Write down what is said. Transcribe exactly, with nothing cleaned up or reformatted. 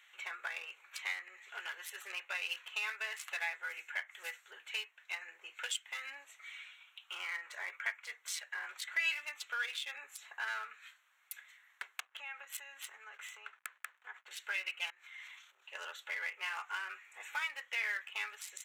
ten by ten, oh no, this is an eight by eight canvas that I've already prepped with blue tape and the push pins. And I prepped it, um, it's Creative Inspirations um, canvases, and let's see, I have to spray it again. Get a little spray right now. Um, I find that their canvases